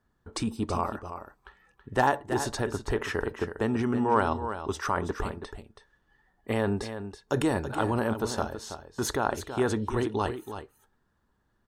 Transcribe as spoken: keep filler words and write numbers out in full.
tiki bar. Tiki bar. That, that is the type is of picture, picture that Benjamin, Benjamin Morel, Morel was trying, was to, trying paint. to paint. And, and again, again, I want to emphasize, emphasize this guy, this guy, he has a great, he has a great life. life.